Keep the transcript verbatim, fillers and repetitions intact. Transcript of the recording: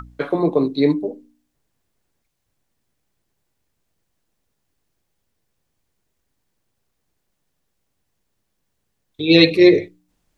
como con tiempo. Y hay que,